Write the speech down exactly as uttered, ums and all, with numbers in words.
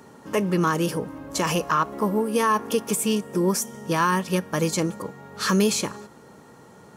तक बीमारी हो, चाहे आपको हो या आपके किसी दोस्त, यार या परिजन को, हमेशा